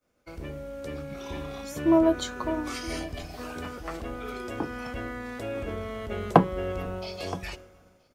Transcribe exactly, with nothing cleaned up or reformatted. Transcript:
З молочком.